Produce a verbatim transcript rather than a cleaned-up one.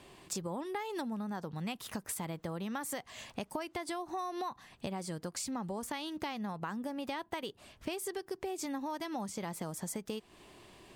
一部オンラインのものなどもね、企画されております。えこういった情報もえラジオ徳島防災委員会の番組であったり、Facebook ページの方でもお知らせをさせて